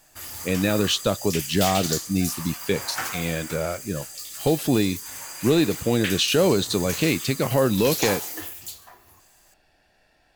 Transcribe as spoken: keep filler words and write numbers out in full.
and now they're stuck with a job that needs to be fixed. And, uh, you know, hopefully, really the point of this show is to like, hey, take a hard look at